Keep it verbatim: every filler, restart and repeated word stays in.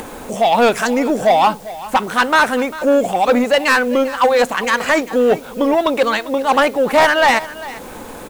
ขอเถอะครั้งนี้กูขอสำคัญมากครั้งนี้กูขอไปพรีเซนต์งานมึงเอาเอกสารงานให้กูมึงรู้ว่ามึงเก็บตรงไหนมึงเอามาให้กูแค่นั้นแหละ